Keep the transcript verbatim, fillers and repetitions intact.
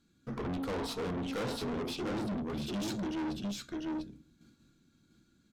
проникал своим участием во всевидимую физической и жизни.